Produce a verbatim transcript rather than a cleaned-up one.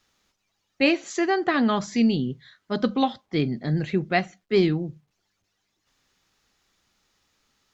Beth sydd yn dangos i ni fod y blodyn yn rhywbeth byw.